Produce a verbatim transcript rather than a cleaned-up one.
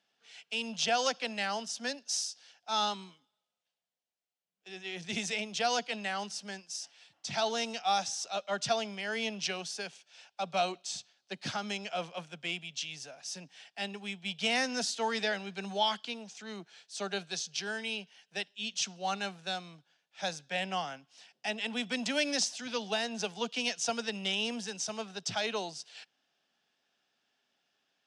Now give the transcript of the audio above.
angelic announcements, um, these angelic announcements telling us, uh, or telling Mary and Joseph about the coming of, of the baby Jesus. And, and we began the story there, and we've been walking through sort of this journey that each one of them has been on. And, and we've been doing this through the lens of looking at some of the names and some of the titles